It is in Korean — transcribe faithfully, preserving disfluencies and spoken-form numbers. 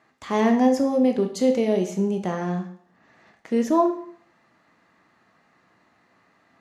다양한 소음에 노출되어 있습니다. 그 소음